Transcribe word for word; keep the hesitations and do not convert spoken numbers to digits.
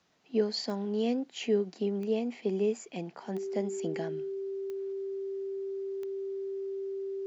Yeo Song Nian Chew Ghim Lian Phyllis and Constance Singam